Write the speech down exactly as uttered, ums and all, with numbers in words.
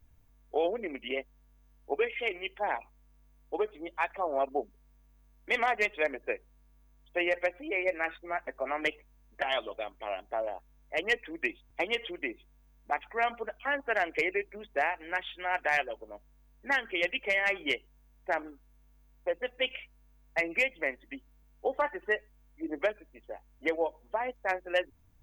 o hunim de obehwe nipa obetimi aka won abom me ma je tire me say say ye pese ye national economic dialogue and parampara enye two days enye two days but cramp answer and ke ye do that national dialogue no na nke ye di kan aye some specific engagement be over to say universities ye wo vice chancellors